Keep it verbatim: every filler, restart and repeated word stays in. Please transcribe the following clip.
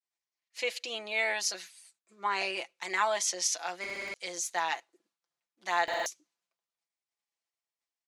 fifteen years of my analysis of it is that that